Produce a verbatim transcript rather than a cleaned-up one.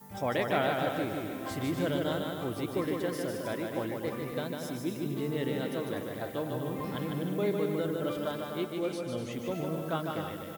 थोड्या काळा खातीर श्रीधरनान कोझिकोडेच्या सरकारी पॉलिटेक्निकांत सिव्हिल इंजिनियरिंगाचो व्याख्यातो म्हणून आनी मुंबय बंदर ट्रस्टांत एक वर्स नवशिको म्हणून काम केलें.